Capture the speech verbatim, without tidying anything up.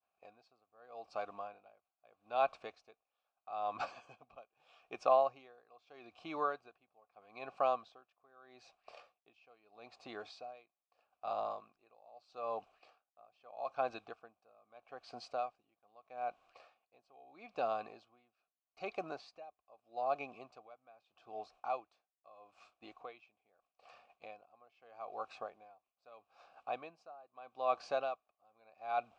and this is a very old site of mine, and I've, I have not fixed it, um, but it's all here. It'll show you the keywords that people are coming in from, search queries. It'll show you links to your site. Um, it'll also uh, show all kinds of different uh, metrics and stuff that you can look at. And so what we've done is we've taken the step of logging into Webmaster Tools out of the equation here. And I'm going to show you how it works right now. So I'm inside my blog setup. I'm going to add